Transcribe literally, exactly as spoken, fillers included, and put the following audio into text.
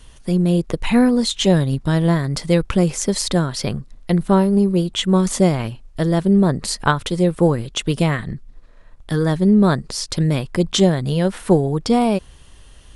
They made the perilous journey by land to their place of starting, and finally reached Marseille eleven months after their voyage began. Eleven months to make a journey of four days.